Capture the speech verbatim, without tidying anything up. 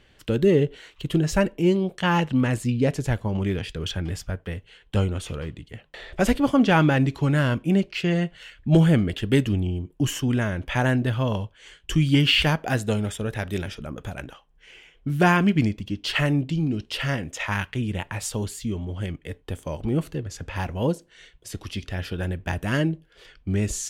داده که تونستن اینقدر مزیت تکاملی داشته باشن نسبت به دایناسورهای دیگه. پس اگه بخوام جمع‌بندی کنم اینه که مهمه که بدونیم اصولاً پرنده ها توی یه شب از دایناسورها تبدیل نشدن به پرنده ها و میبینید دیگه چندین و چند تغییر اساسی و مهم اتفاق میفته، مثل پرواز، مثل کوچکتر شدن بدن، مثل